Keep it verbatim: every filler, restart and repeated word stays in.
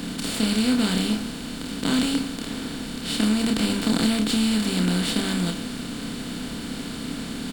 Say to your body, body, show me the painful energy of the emotion I'm looking